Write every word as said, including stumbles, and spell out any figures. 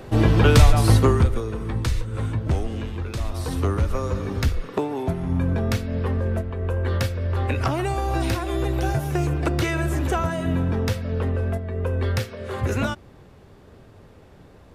Last forever, won't last forever. Ooh. And I know I haven't been perfect, but give it some time. There's not